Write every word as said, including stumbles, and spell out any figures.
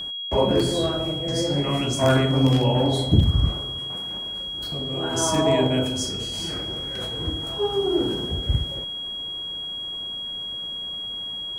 Well, this, this is known as the Cape of the Walls of the wow. city of Ephesus.